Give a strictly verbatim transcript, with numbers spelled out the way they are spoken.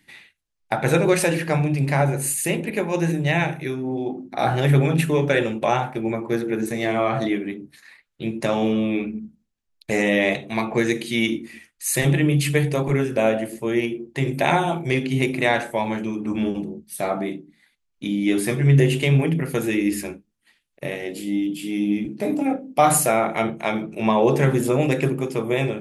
Apesar de eu gostar de ficar muito em casa, sempre que eu vou desenhar, eu arranjo alguma desculpa para ir num parque, alguma coisa para desenhar ao ar livre. Então, é uma coisa que sempre me despertou a curiosidade foi tentar meio que recriar as formas do, do mundo, sabe? E eu sempre me dediquei muito para fazer isso, é, de, de tentar passar a- a- uma outra visão daquilo que eu estou vendo.